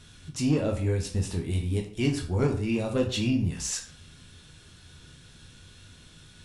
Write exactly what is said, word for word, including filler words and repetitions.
idea of yours, Mister Idiot, is worthy of a genius.